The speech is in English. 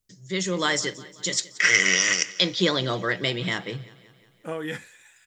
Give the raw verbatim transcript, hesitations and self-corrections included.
visualized it just and keeling over it made me happy. Oh, yeah.